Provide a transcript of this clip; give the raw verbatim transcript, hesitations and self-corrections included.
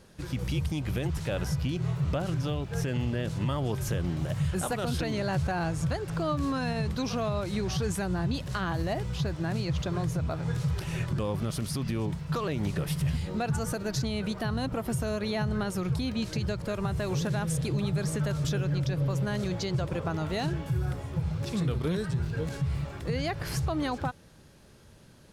Piknik wędkarski, bardzo cenne, mało cenne. Zakończenie naszym... lata z wędką, dużo już za nami, ale przed nami jeszcze moc zabawy. Bo w naszym studiu kolejni goście. Bardzo serdecznie witamy. Profesor Jan Mazurkiewicz i doktor Mateusz Rawski, Uniwersytet Przyrodniczy w Poznaniu. Dzień dobry panowie. Dzień dobry. Dzień dobry. Jak wspomniał pan,